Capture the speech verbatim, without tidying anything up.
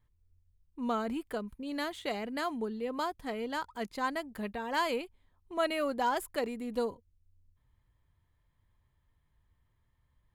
મારી કંપનીના શેરના મૂલ્યમાં થયેલા અચાનક ઘટાડાએ મને ઉદાસ કરી દીધો.